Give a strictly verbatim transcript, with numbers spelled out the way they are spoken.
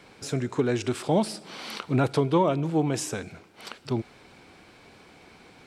du Collège de France en attendant un nouveau mécène. Donc,